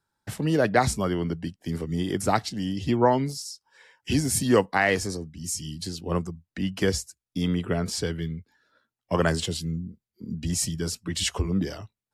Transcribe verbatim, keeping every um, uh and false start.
For me, like, that's not even the big thing for me. It's actually, he runs, he's the C E O of I S S of B C, which is one of the biggest immigrant serving organizations in B C, that's British Columbia.